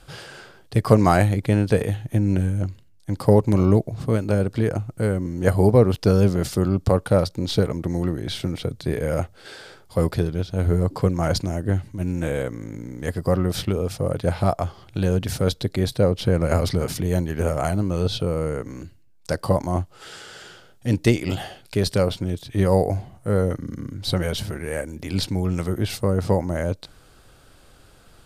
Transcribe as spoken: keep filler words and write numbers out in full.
det er kun mig igen i dag. En, øh, en kort monolog, forventer jeg, det bliver. Øhm, jeg håber, du stadig vil følge podcasten, selvom du muligvis synes, at det er røvkedeligt at høre kun mig snakke. Men øh, jeg kan godt løfte sløret for, at jeg har lavet de første gæsteaftaler. Jeg har også lavet flere, end jeg havde regnet med, så øh, der kommer en del gæsteafsnit i år, øh, som jeg selvfølgelig er en lille smule nervøs for, i form af, at